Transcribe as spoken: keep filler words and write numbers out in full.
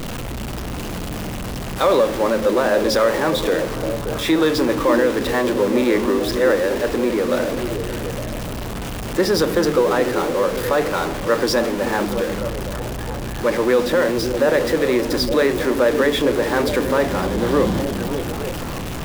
Our loved one at the lab is our hamster. She lives in the corner of the Tangible Media Group's area at the Media Lab. This is a physical icon, or ficon, representing the hamster. When her wheel turns, that activity is displayed through vibration of the hamster ficon in the room.